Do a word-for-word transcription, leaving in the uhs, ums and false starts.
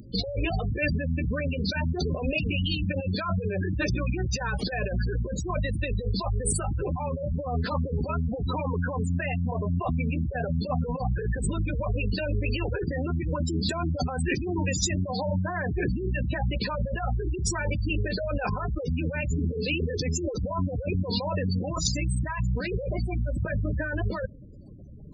lawyer, a business to bring investors, or maybe even a governor to do your job better. But your decision fucked us up all over a couple bucks. Will karma come fast, motherfucker, you better fuck them up. Cause look at what we've done for you, and look at what you've done to us. You knew this shit the whole time, you just kept it covered up. You tried to keep it on the hunt, but you actually believe that you would walk away from all this bullshit scot-free. It takes a special kind of person.